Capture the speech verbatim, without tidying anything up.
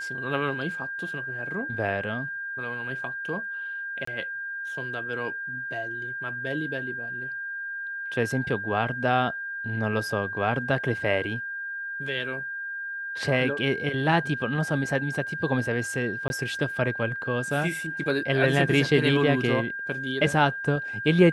non l'avevano mai fatto, se non erro. Vero? Non l'avevano mai fatto e sono davvero belli, ma belli, belli, belli. Cioè, ad esempio, guarda, non lo so, guarda Clefairy. Vero. Cioè, Quello... che è là tipo, non lo so, mi sa, mi sa tipo come se avesse, fosse riuscito a fare qualcosa. Sì, sì, tipo, ad E ad esempio si è l'allenatrice appena Lilia evoluto, che... per dire. Esatto, e lì